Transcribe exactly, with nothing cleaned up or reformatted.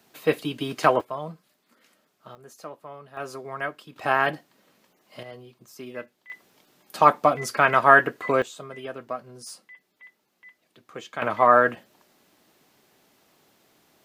fifty B telephone. Um, this telephone has a worn out keypad, and you can see the talk button's kind of hard to push. Some of the other buttons you have to push kind of hard.